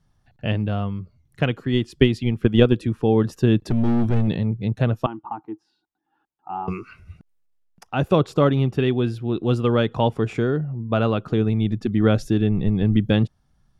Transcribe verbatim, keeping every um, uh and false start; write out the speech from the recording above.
and um, kind of create space even for the other two forwards to to move and, and, and kind of find pockets. Um, I thought starting him today was was the right call for sure. Barella clearly needed to be rested and, and, and be benched.